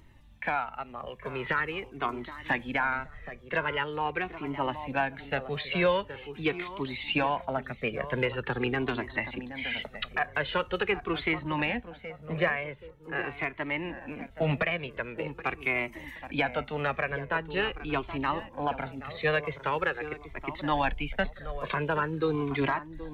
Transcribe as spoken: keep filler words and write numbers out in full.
que amb el comissari doncs, seguirà treballant l'obra fins a la seva execució i exposició a la capella. També es determinen dos accèssits. Això, tot aquest procés només ja és eh, certament un premi també, perquè hi ha tot un aprenentatge i al final la presentació d'aquesta obra, d'aquests nou artistes, ho fan davant d'un jurat